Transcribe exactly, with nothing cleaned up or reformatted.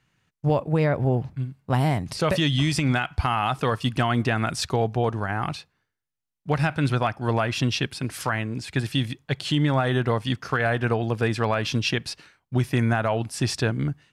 what where it will mm. land. So but, if you're using that path or if you're going down that scoreboard route, what happens with like relationships and friends? Because if you've accumulated or if you've created all of these relationships within that old system,